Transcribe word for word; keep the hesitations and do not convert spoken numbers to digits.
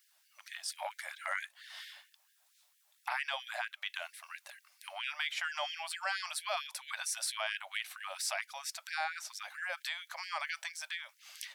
Okay, so all good. All right. I know it had to be done from right there. I wanted to make sure no one was around as well to witness this, so I had to wait for a cyclist to pass. I was like, hurry up, dude, come on, I got things to do.